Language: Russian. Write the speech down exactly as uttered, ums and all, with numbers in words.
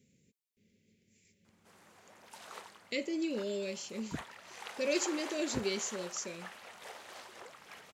Это не овощи. Короче, мне тоже весело все.